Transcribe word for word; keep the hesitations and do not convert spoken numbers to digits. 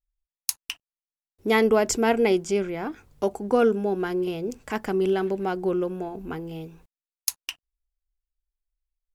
Nyanduat mar Nigeria ok gol mo mang'eny kaka milambo ma golo mo mang'eny.